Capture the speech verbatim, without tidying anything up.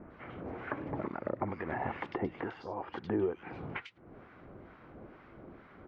No matter, I'm gonna have to take this off to do it.